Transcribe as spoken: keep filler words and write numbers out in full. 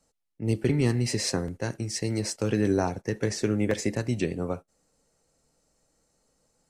Nei primi anni sessanta insegna storia dell'arte presso l'Università di Genova.